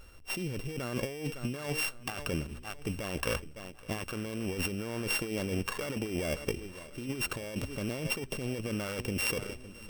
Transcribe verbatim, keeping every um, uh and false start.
She had hit on old Nels Ackerman, the banker. Ackerman was enormously and incredibly wealthy. He was called the financial king of American City.